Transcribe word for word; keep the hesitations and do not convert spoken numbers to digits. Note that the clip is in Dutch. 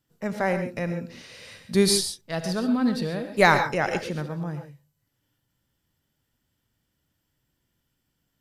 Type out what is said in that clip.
en fijn. En dus... Ja, het is wel een mannetje, hè? Ja, ja, ja ik vind dat wel mooi.